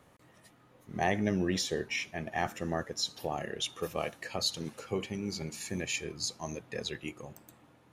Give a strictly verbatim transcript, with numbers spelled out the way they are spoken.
Magnum Research and aftermarket suppliers provide custom coatings and finishes on the Desert Eagle.